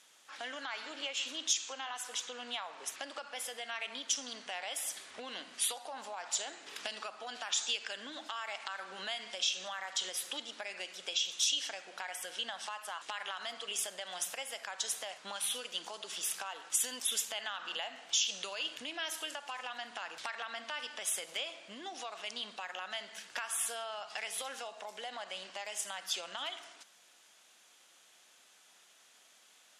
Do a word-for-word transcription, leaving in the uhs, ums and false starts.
în luna iulie și nici până la sfârșitul lunii august. Pentru că P S D n-are niciun interes, unu, să o convoace, pentru că Ponta știe că nu are argumente și nu are acele studii pregătite și cifre cu care să vină în fața Parlamentului să demonstreze că aceste măsuri din codul fiscal sunt sustenabile și, doi, nu-i mai ascultă parlamentarii. Parlamentarii P S D nu vor veni în Parlament ca să rezolve o problemă de interes național,